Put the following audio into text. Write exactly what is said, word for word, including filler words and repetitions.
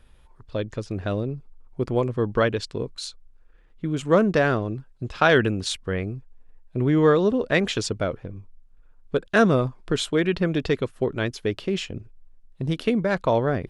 replied Cousin Helen, with one of her brightest looks. "He was run down and tired in the spring, and we were a little anxious about him. But Emma persuaded him to take a fortnight's vacation, and he came back all right."